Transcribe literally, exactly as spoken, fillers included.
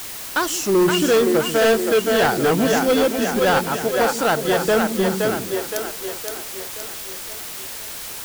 Asono hwire fɛfɛɛfɛ bi a na husuo yɛ bibiri a akokɔ sradeɛ dam pintam.